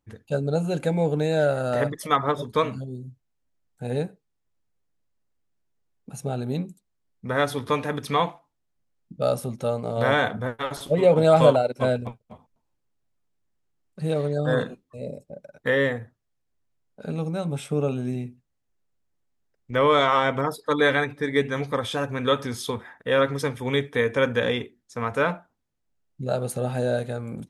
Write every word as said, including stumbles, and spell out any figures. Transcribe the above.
كان منزل كام اغنيه تحب تسمع بهاء سلطان؟ أوي. ايه، بسمع لمين؟ بهاء سلطان تحب تسمعه؟ بقى سلطان، اه. بهاء بهاء هي اغنيه واحده اللي سلطان. عارفها له. هي اغنيه واحده. آه، آه، ايه الاغنيه المشهوره اللي ليه. ده هو بهاء سلطان ليه اغاني كتير جدا، ممكن ارشح لك من دلوقتي للصبح. ايه رايك مثلا في اغنيه ثلاث دقايق، سمعتها؟ لا بصراحه هي كان